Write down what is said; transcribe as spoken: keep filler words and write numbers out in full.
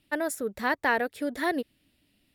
ସୁଦ୍ଧା ତାର କ୍ଷୁଧା